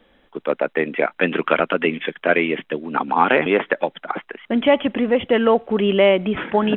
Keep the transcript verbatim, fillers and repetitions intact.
cu toată atenția, pentru că rata de infectare este una mare, este opt astăzi. În ceea ce privește locurile disponibile